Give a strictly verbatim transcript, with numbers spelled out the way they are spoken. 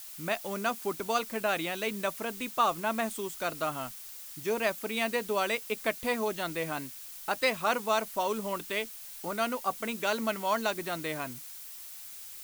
ਮੈਂ ਉਹਨਾਂ ਫੁੱਟਬਾਲ ਖਿਡਾਰੀਆਂ ਲਈ ਨਫ਼ਰਤ ਦੀ ਭਾਵਨਾ ਮਹਿਸੂਸ ਕਰਦਾ ਹਾਂ ਜੋ ਰੈਫ਼ਰੀਆਂ ਦੇ ਦੁਆਲੇ ਇਕੱਠੇ ਹੋ ਜਾਂਦੇ ਹਨ ਅਤੇ ਹਰ ਵਾਰ ਫਾਉਲ ਹੋਣ 'ਤੇ ਉਨ੍ਹਾਂ ਨੂੰ ਆਪਣੀ ਗੱਲ ਮਨਵਾਉਣ ਲੱਗ ਜਾਂਦੇ ਹਨ।